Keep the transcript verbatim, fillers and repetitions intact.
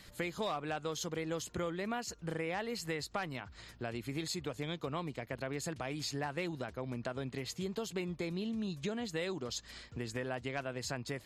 Feijóo ha hablado sobre los problemas reales de España, la difícil situación económica que atraviesa el país, la deuda que ha aumentado en trescientos veinte mil millones de euros desde la llegada de Sánchez